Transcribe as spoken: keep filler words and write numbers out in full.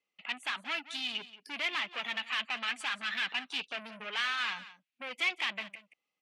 พันสามร้อยกีบคือได้หลายกว่าธนาคารประมาณ สามถึงห้าพัน กีบต่อหนึ่งดอลลาร์โดยแจ้งการดัง